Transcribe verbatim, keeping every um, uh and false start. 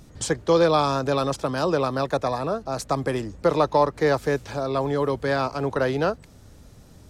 El sector de la, de la nostra mel, de la mel catalana, està en perill per l'acord que ha fet la Unió Europea en Ucraïna.